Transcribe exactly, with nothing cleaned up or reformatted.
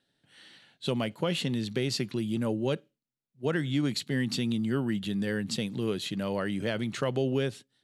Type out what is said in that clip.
So my question is basically, you know, what what are you experiencing in your region there in Saint Louis? You know, are you having trouble with